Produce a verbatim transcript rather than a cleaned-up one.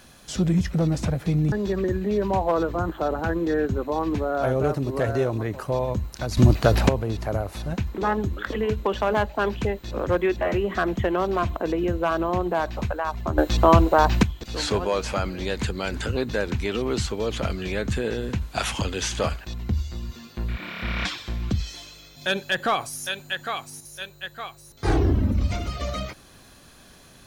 سود هیچ کدام از طرفین نیست. فرهنگ ملی ما غالبا فرهنگ زبان و ایالات متحده آمریکا از مدت‌ها به این طرفه. من خیلی خوشحال هستم که رادیو دری همچنان مسئله زنان در داخل افغانستان و ثبات و امنیت منطقه در گرو ثبات و امنیت افغانستان. انعکاس انعکاس انعکاس